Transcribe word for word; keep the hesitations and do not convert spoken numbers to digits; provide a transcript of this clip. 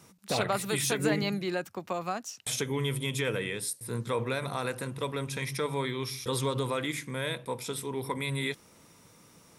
Trzeba tak, z wyprzedzeniem bilet kupować. Szczególnie w niedzielę jest ten problem, ale ten problem częściowo już rozładowaliśmy poprzez uruchomienie